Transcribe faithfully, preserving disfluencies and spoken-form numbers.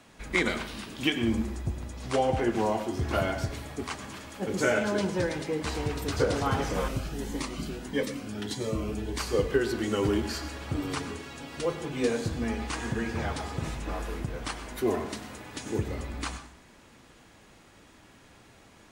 You know, getting wallpaper off is a task. But the ceilings are in good shape, which a lot of money is into. Yep, and there's no, it uh, appears to be no leaks. What would you estimate the rehab property at? Four, four thousand.